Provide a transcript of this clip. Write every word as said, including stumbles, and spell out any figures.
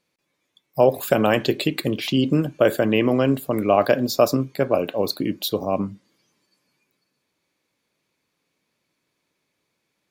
Auch verneinte Kik entschieden, bei Vernehmungen von Lagerinsassen Gewalt ausgeübt zu haben.